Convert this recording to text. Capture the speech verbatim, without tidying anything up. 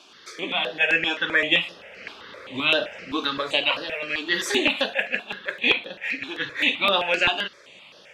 Nggak ada niatan main Jazz. Gue gue gampang sadarnya kalau main Jazz. Gue nggak mau sadar.